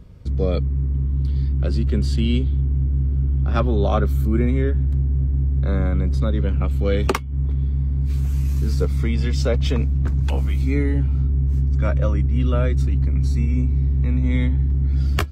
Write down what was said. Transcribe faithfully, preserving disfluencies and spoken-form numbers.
But as you can see, I have a lot of food in here and it's not even halfway. This is the freezer section over here. It's got L E D lights so you can see in here.